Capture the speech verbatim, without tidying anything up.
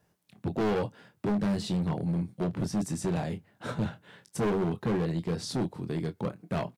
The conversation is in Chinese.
不过不用担心哈，我们我不是只是来呵呵做我个人一个诉苦的一个管道，